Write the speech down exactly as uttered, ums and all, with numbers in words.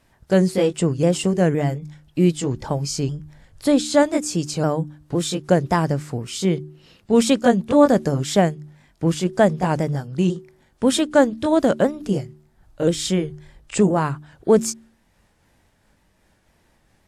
跟随主耶稣的人，与主同行，最深的祈求不是更大的服事，不是更多的得胜，不是更大的能力，不是更多的恩典，而是主啊，我